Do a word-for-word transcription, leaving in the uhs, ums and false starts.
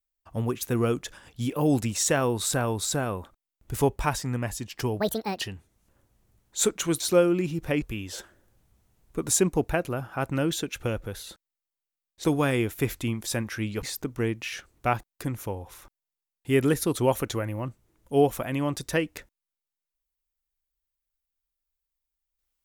on which they wrote, "Ye olde sell, sell, sell," before passing the message to a waiting urchin. Such was slowly he paid peas. But the simple pedlar had no such purpose. The way of fifteenth century yoiced the bridge, back and forth. He had little to offer to anyone, or for anyone to take.